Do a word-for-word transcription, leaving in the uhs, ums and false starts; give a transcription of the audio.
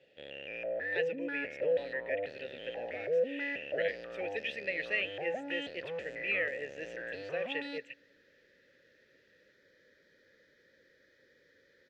As a movie, it's no longer good because it doesn't fit that box. Right. So it's interesting that you're saying, is this its premiere? Is this its inception? It's